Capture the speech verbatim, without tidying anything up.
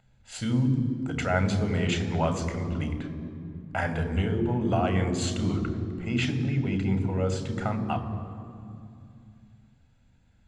Soon the transformation was complete, and a noble lion stood patiently waiting for us to come up.